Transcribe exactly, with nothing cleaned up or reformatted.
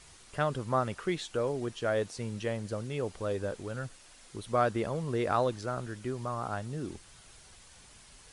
Count of Monte Cristo, which I had seen James O'Neill play that winter, was by the only Alexandre Dumas I knew.